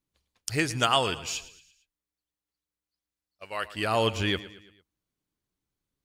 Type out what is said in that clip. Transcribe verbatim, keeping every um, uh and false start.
his knowledge of archaeology, of